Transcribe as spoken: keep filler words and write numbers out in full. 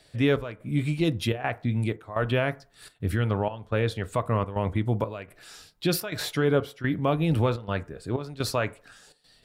The idea of like, you can get jacked, you can get carjacked if you're in the wrong place and you're fucking around with the wrong people. But like, just like straight up street muggings wasn't like this. It wasn't just like,